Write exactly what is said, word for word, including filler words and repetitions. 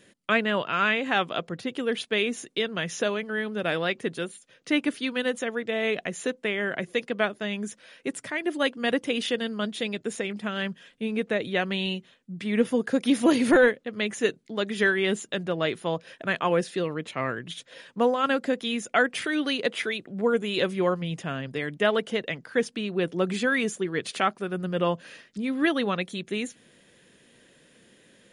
I know I have a particular space in my sewing room that I like to just take a few minutes every day. I sit there, I think about things. It's kind of like meditation and munching at the same time. You can get that yummy, beautiful cookie flavor. It makes it luxurious and delightful, and I always feel recharged. Milano cookies are truly a treat worthy of your me time. They are delicate and crispy with luxuriously rich chocolate in the middle. You really want to keep these.